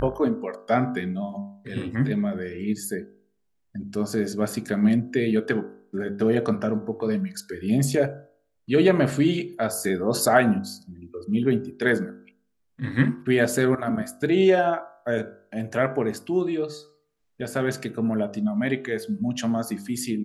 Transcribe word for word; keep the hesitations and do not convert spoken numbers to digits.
poco importante, ¿no? El uh-huh. tema de irse. Entonces, básicamente, yo te, te voy a contar un poco de mi experiencia. Yo ya me fui hace dos años, en el dos mil veintitrés me fui. Uh-huh. Fui a hacer una maestría, a entrar por estudios. Ya sabes que como Latinoamérica es mucho más difícil